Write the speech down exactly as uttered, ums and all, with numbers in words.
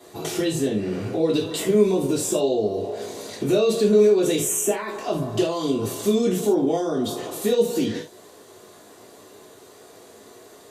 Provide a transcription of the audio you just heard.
a prison, or the tomb of the soul. Those to whom it was a sack of dung, food for worms, filthy,